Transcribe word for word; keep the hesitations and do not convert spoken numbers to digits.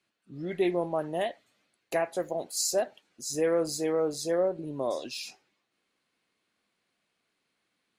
Rue des Romanettes, quatre-vingt-sept, zéro zéro zéro Limoges